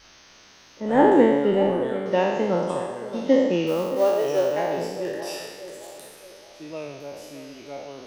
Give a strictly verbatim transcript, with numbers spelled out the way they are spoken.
And I remember them dancing on top teacher's table while there's a parent teacher meeting.